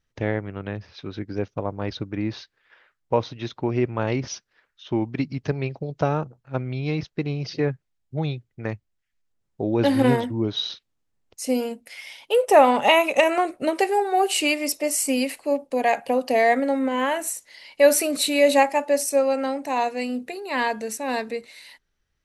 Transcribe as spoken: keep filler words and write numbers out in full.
término, né? Se você quiser falar mais sobre isso, posso discorrer mais sobre e também contar a minha experiência ruim, né? Ou as minhas Aham, duas. sim. Então, é, é, não, não teve um motivo específico para o término, mas eu sentia já que a pessoa não estava empenhada, sabe?